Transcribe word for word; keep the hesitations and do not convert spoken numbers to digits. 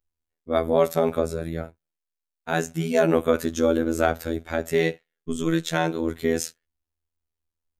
و وارتان کازاریان. از دیگر نکات جالب ضبط‌های پته، حضور چند ارکستر